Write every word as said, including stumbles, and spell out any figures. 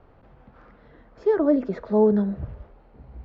все ролики с клоуном.